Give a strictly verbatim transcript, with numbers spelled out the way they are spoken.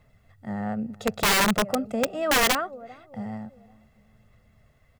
eh, chiacchierare un po' con te e ora eh,